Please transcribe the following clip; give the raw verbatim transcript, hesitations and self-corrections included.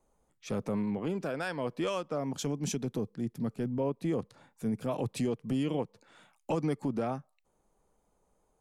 כשאתה מורים את העיניים, האותיות, המחשבות משוטטות, להתמקד באותיות. זה נקרא אותיות בהירות. עוד נקודה,